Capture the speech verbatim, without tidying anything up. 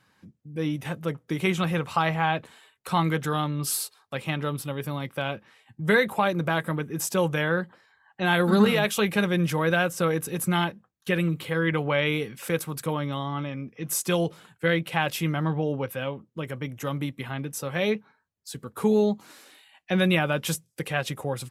they had like the occasional hit of hi-hat, conga drums, like hand drums and everything like that. Very quiet in the background, but it's still there. And I really mm-hmm. actually kind of enjoy that. So it's it's not getting carried away. It fits what's going on, and it's still very catchy, memorable without like a big drum beat behind it. So hey, super cool. And then yeah, that just the catchy chorus of